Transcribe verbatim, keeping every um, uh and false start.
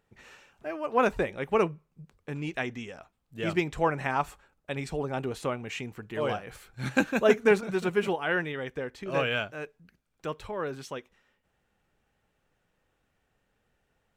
What, what a thing. Like, what a, a neat idea. Yeah. He's being torn in half, and he's holding onto a sewing machine for dear oh, life. Yeah. Like, there's there's a visual irony right there, too. That, oh, yeah. Uh, Del Toro is just like...